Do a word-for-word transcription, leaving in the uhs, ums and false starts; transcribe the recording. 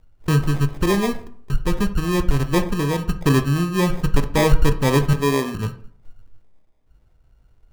En sus extremos está sostenida por dos elegantes columnillas soportadas por cabezas de bovino.